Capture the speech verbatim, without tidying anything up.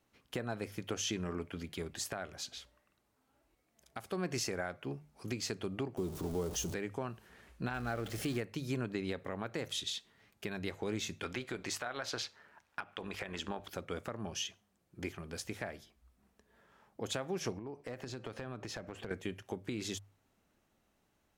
και να δεχθεί το σύνολο του δικαίου της θάλασσας. Αυτό με τη σειρά του οδήγησε τον Τούρκο Υπουργό Εξωτερικών να αναρωτηθεί γιατί γίνονται οι διαπραγματεύσεις και να διαχωρίσει το δίκαιο της θάλασσας από το μηχανισμό που θα το εφαρμόσει, δείχνοντας τη Χάγη. Ο Τσαβούσογλου έθεσε το θέμα της αποστρατιωτικοποίησης